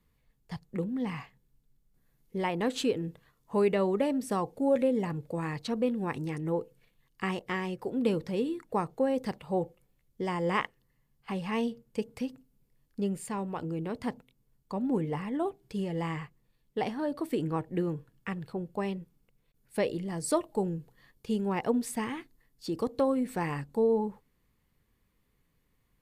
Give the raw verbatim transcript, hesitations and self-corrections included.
Thật đúng là... Lại nói chuyện, hồi đầu đem giò cua lên làm quà cho bên ngoại nhà nội, ai ai cũng đều thấy quả quê thật hột, là lạ, hay hay, thích thích. Nhưng sau mọi người nói thật, có mùi lá lốt thìa là, lại hơi có vị ngọt đường, ăn không quen. Vậy là rốt cùng thì ngoài ông xã, chỉ có tôi và cô